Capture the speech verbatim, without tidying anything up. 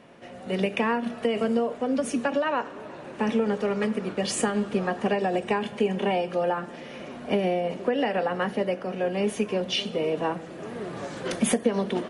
Delle carte, quando, quando si parlava, parlo naturalmente di Piersanti Mattarella, le carte in regola, eh, quella era la mafia dei Corleonesi che uccideva, e sappiamo tutti